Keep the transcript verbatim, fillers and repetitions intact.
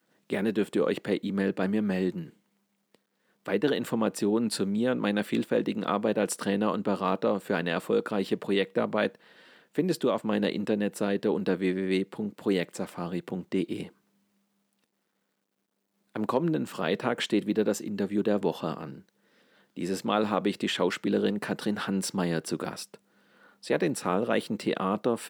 Gerne dürft ihr euch per E-Mail bei mir melden. Weitere Informationen zu mir und meiner vielfältigen Arbeit als Trainer und Berater für eine erfolgreiche Projektarbeit findest du auf meiner Internetseite unter w w w punkt projektsafari punkt d e. Am kommenden Freitag steht wieder das Interview der Woche an. Dieses Mal habe ich die Schauspielerin Katrin Hansmeier zu Gast. Sie hat in zahlreichen Theater-,